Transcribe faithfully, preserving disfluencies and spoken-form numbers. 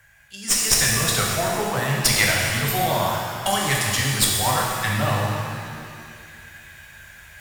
Easiest and most affordable way to get a beautiful lawn. All you have to do is water and mow